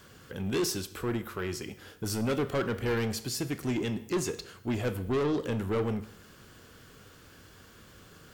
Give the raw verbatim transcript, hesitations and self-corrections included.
And this is pretty crazy. This is another partner pairing specifically in Izzet. We have Will and Rowan.